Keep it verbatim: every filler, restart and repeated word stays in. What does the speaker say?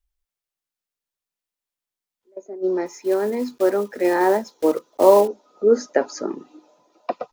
Las animaciones fueron creadas por O. Gustafsson.